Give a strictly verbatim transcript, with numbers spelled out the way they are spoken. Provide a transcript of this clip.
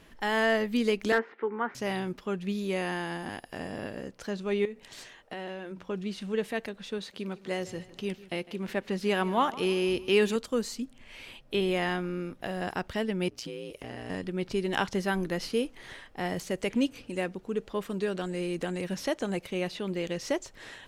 Euh, oui, les glaces, pour moi, c'est un produit euh, euh, très joyeux. Euh, un produit, je voulais faire quelque chose qui me plaise, qui, euh, qui me fait plaisir à moi et, et aux autres aussi. Et euh, euh, après, le métier, euh, le métier d'un artisan glacier, euh, c'est technique. Il y a beaucoup de profondeur dans les, dans les recettes, dans la création des recettes.